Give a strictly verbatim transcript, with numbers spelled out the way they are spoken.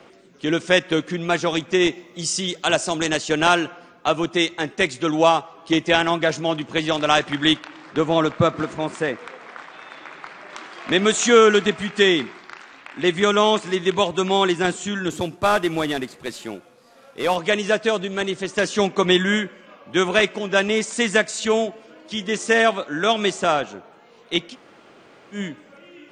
qui est le fait qu'une majorité ici à l'Assemblée nationale a voté un texte de loi qui était un engagement du président de la République devant le peuple français. Mais, monsieur le député, les violences, les débordements, les insultes ne sont pas des moyens d'expression. Et organisateurs d'une manifestation comme élus devraient condamner ces actions qui desservent leur message et qui